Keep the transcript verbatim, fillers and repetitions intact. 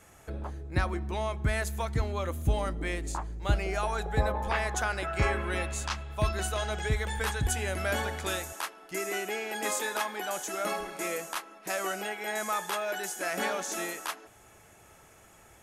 Now we blowing bands, fucking with a foreign bitch. Money always been the plan, trying to get rich. Focused on the bigger picture, T M F the click. Get it in, this shit on me, don't you ever forget. Have a nigga in my blood, this that hell shit.